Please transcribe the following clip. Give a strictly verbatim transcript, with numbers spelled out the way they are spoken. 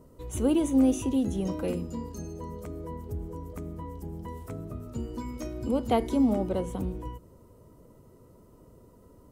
с вырезанной серединкой. Вот таким образом.